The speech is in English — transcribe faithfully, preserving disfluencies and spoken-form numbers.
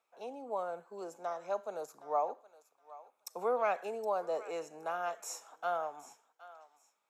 anyone who is not helping us grow, if we're around anyone that is not um,